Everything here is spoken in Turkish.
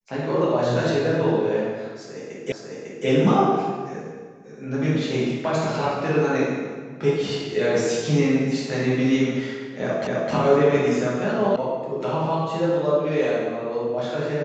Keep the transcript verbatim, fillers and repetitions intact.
Sanki orada başka şeyler de oluyor yani. S- e- e- Elma e, ne bileyim şey ilk başta karakterin hani pek e, skinin işte ne bileyim e, para ödemediysen falan o, o daha farklı şeyler de olabiliyor yani. O, o başka şeyler